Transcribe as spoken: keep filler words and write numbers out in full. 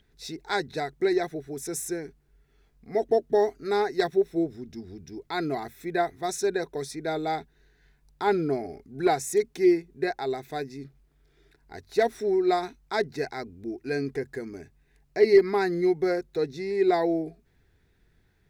si adza kple yaƒoƒo sesẽ. Mɔkpɔkpɔ na yaƒoƒo ʋuduʋudu anɔ afi ɖa va se ɖe kɔsiɖa la anɔ blaasieke ɖe alafa dzi. Atsiaƒu la adze agbo le ŋkeke me eye manyo be tɔdzilawo